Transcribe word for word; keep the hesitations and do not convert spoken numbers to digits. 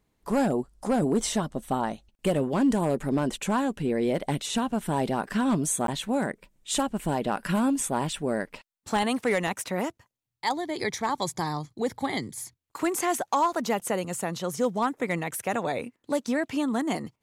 Grow, grow with Shopify. Get a one dollar per month trial period at shopify.com slash work. Shopify.com slash work. Planning for your next trip? Elevate your travel style with Quince. Quince has all the jet-setting essentials you'll want for your next getaway, like European linen,